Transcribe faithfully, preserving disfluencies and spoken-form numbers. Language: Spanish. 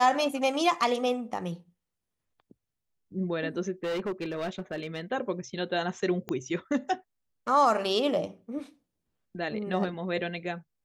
y si me mira, aliméntame. Bueno, entonces te dejo que lo vayas a alimentar porque si no te van a hacer un juicio. No, horrible. Dale, nos Dale. vemos, Verónica.